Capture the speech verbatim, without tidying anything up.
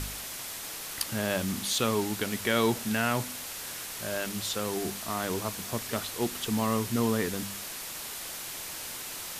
Um, so we're going to go now. Um, so I will have the podcast up tomorrow, no later than